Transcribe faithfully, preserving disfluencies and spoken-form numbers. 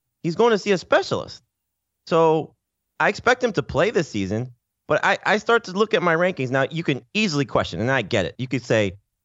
he's going to see a specialist. So I expect him to play this season, but I, I start to look at my rankings. Now, you can easily question, and I get it. You could say,